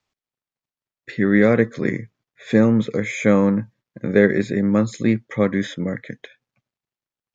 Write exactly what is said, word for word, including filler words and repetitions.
Periodically, films are shown and there is a monthly produce market.